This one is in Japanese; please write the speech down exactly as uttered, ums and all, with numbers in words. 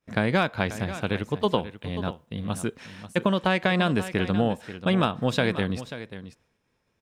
会が開催されることとなっています。でこの大会なんですけれども、まあ、今申し上げたように